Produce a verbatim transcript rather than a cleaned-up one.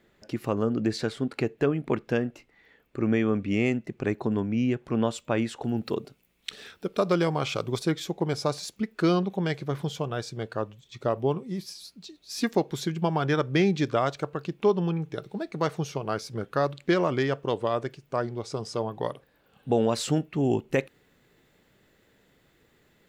aqui falando desse assunto que é tão importante para o meio ambiente, para a economia, para o nosso país como um todo. Deputado Aliel Machado, gostaria que o senhor começasse explicando como é que vai funcionar esse mercado de carbono e, se for possível, de uma maneira bem didática para que todo mundo entenda. Como é que vai funcionar esse mercado pela lei aprovada que está indo à sanção agora? Bom, o assunto técnico